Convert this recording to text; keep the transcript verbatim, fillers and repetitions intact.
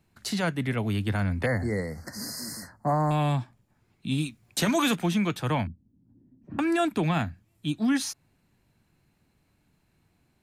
착취자들이라고 얘기를 하는데 예. 어, 이 제목에서 보신 것처럼 삼 년 동안 이 울산